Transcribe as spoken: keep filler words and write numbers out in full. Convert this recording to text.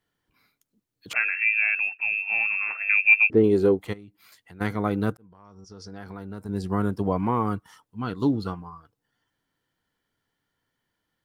Thing is okay, and acting like nothing bothers us and acting like nothing is running through our mind, we might lose our mind.